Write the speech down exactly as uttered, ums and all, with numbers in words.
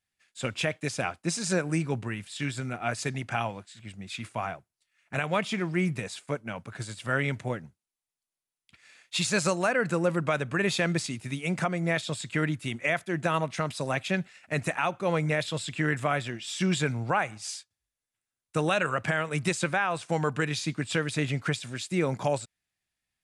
So check this out. This is a legal brief Susan uh, Sidney Powell, excuse me, she filed. And I want you to read this footnote because it's very important. She says a letter delivered by the British Embassy to the incoming national security team after Donald Trump's election and to outgoing National Security Advisor Susan Rice. The letter apparently disavows former British Secret Service agent Christopher Steele and calls